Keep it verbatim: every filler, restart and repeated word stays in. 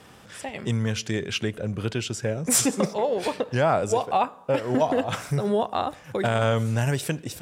Same. In mir ste- schlägt ein britisches Herz. Oh. Ja, also. Wow. Äh, wow. wow. Ähm, nein, aber ich finde, ich,